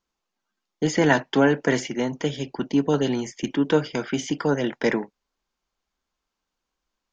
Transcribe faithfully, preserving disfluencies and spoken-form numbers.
Es el actual presidente ejecutivo del Instituto Geofísico del Perú.